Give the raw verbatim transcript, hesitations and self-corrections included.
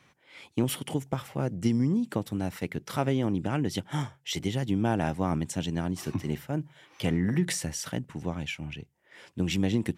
Et on se retrouve parfois démuni quand on n'a fait que travailler en libéral, de se dire oh, « j'ai déjà du mal à avoir un médecin généraliste au téléphone, quel luxe ça serait de pouvoir échanger ». Donc j'imagine que